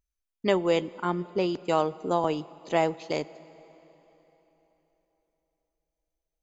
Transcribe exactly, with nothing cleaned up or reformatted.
Newyn ampleidiol, loi, drewllyd.